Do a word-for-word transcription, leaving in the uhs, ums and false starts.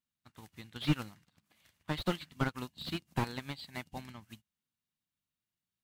το οποίο είναι το Zero Land. Ευχαριστώ όλους για την παρακολούθηση, τα λέμε σε ένα επόμενο βίντεο.